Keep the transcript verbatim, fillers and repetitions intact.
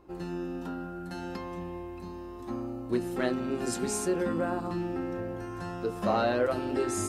With friends we sit around the fire on this